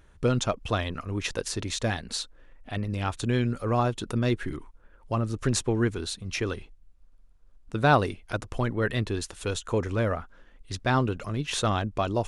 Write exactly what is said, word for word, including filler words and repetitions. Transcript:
burnt-up plain on which that city stands, and in the afternoon arrived at the Maipú, one of the principal rivers in Chile. The valley, at the point where it enters the first Cordillera, is bounded on each side by lofty